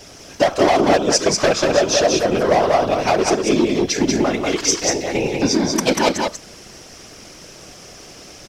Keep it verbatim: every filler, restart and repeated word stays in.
Doctor Longbody is compassionate about Shelley from Neuron, and how does it aid in treating my aches and pains? It helps.